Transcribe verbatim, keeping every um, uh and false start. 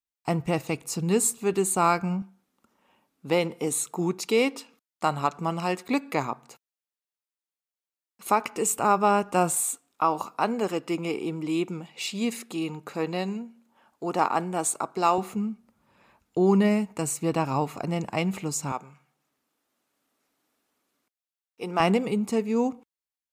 Ein Perfektionist würde sagen, wenn es gut geht, dann hat man halt Glück gehabt. Fakt ist aber, dass auch andere Dinge im Leben schief gehen können oder anders ablaufen, ohne dass wir darauf einen Einfluss haben. In meinem Interview